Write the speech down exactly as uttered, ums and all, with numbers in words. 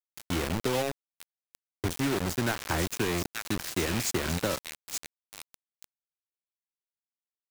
甜的哦。可惜我们现在海水是咸咸的。